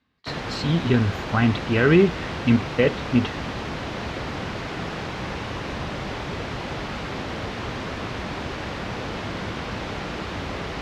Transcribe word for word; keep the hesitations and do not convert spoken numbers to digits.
Sie ihren Freund Gary im Bett mit